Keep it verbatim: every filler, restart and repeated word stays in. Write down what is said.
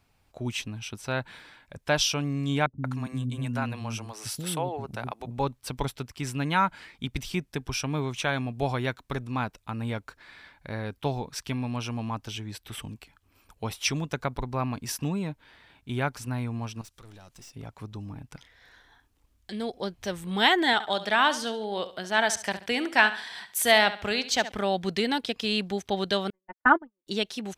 кучне, що це те, що ніяк ми ні, і ніде не можемо застосовувати, або бо це просто такі знання і підхід, типу, що ми вивчаємо Бога як предмет, а не як е, того, з ким ми можемо мати живі стосунки. Ось чому така проблема існує і як з нею можна справлятися, як ви думаєте? Ну, от в мене одразу зараз картинка – це притча про будинок, який був побудований камені, і який був